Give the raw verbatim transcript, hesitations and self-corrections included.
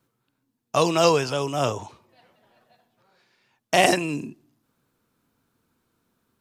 Oh no is oh no. And